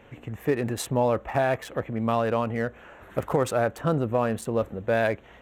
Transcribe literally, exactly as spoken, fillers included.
It can fit into smaller packs or can be mollied on here. Of course, I have tons of volume still left in the bag.